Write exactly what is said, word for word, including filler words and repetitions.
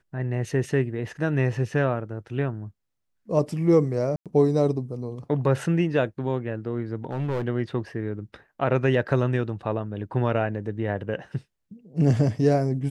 Hani N S S gibi. Eskiden N S S vardı, hatırlıyor musun? Hatırlıyorum ya. Oynardım ben onu. O basın deyince aklıma o geldi, o yüzden. Onunla oynamayı çok seviyordum. Arada yakalanıyordum falan böyle kumarhanede bir yerde. Yani